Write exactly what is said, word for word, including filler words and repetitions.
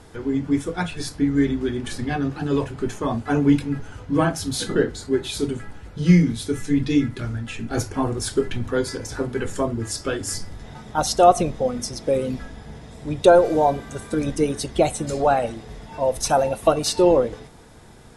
We, we thought actually this would be really, really interesting and, and a lot of good fun. And we can write some scripts which sort of use the three D dimension as part of the scripting process, have a bit of fun with space. Our starting point has been, we don't want the three D to get in the way of telling a funny story.